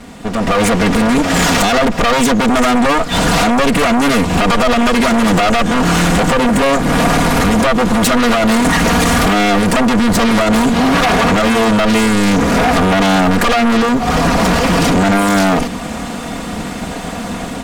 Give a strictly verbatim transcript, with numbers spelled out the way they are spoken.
ప్రవేశపెట్టింది. ఆల్రెడీ ప్రవేశపెట్టిన దాంట్లో అందరికీ అందినాయి, పథకాలు అందరికీ అందినాయి. దాదాపు ఒకరింట్లో వృద్ధాప్య పింఛన్లు కానీ, వితంతు పింఛన్లు కానీ, మరియు మళ్ళీ మన వికలాంగులు, మన